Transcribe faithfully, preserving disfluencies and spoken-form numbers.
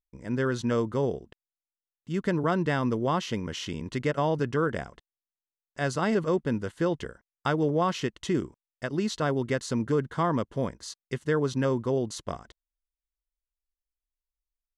and there is no gold. You can run down the washing machine to get all the dirt out. As I have opened the filter, I will wash it too, at least I will get some good karma points, if there was no gold spot.